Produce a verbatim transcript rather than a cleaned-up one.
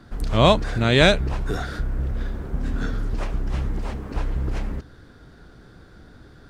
Oh, not yet.